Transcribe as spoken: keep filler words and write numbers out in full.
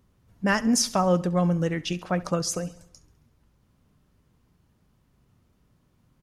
Matins followed the Roman liturgy quite closely.